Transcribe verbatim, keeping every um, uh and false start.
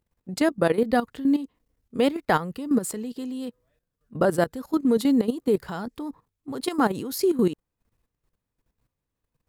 جب بڑے ڈاکٹر نے میرے ٹانگ کے مسئلے کے لیے بذات خود مجھے نہیں دیکھا تو مجھے مایوسی ہوئی۔